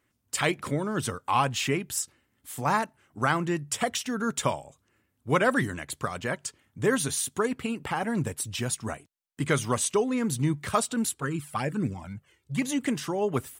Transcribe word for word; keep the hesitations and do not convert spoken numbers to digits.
Tight corners or odd shapes? Flat, rounded, textured, or tall? Whatever your next project, there's a spray paint pattern that's just right. Because Rust-Oleum's new Custom Spray five in one gives you control with